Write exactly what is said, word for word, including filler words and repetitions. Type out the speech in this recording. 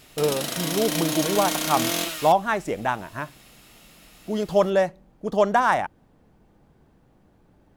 เออทีลูกมึงกูไม่ว่าสักคำร้องไห้เสียงดังอ่ะฮะกูยังทนเลยกูทนได้อ่ะ